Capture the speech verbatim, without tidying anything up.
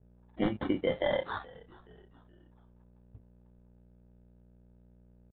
into the head.